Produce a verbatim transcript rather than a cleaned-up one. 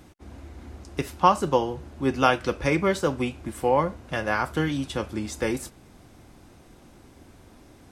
If possible, we'd like the papers a week before and after each of these dates.